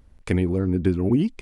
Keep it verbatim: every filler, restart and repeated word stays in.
Can he learn it in a week?